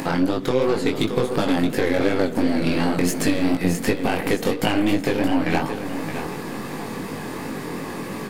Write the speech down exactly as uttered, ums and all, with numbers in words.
Cuando todos los equipos para entregarle a la comunidad este, este parque totalmente remodelado.